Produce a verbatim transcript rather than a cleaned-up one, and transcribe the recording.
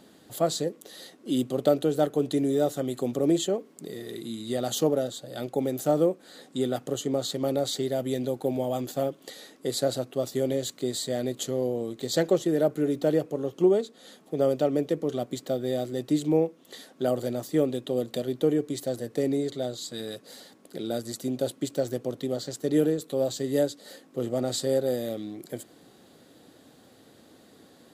fase y por tanto es dar continuidad a mi compromiso eh, y ya las obras han comenzado y en las próximas semanas se irá viendo cómo avanza esas actuaciones que se han hecho, que se han considerado prioritarias por los clubes, fundamentalmente pues la pista de atletismo, la ordenación de todo el territorio, pistas de tenis, las eh, las distintas pistas deportivas exteriores, todas ellas pues van a ser eh,